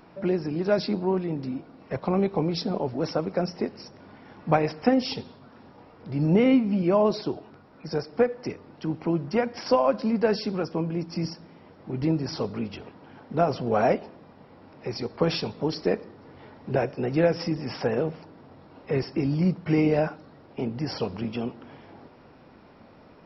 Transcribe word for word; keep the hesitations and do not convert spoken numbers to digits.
plays a leadership role in the Economic Commission of West African States. By extension, the Navy also is expected to project such leadership responsibilities within the sub-region. That's why, as your question posted, that Nigeria sees itself as a lead player in this sub-region